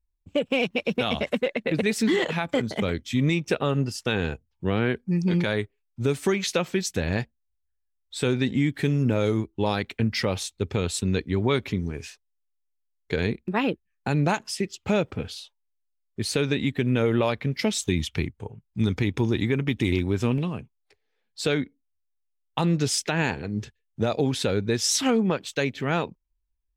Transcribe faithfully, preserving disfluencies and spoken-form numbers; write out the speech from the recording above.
stuff. Because this is what happens, folks. You need to understand, right? Mm-hmm. Okay. The free stuff is there so that you can know, like, and trust the person that you're working with. Okay. Right. And that's its purpose, is so that you can know, like, and trust these people and the people that you're going to be dealing with online. So understand that also there's so much data out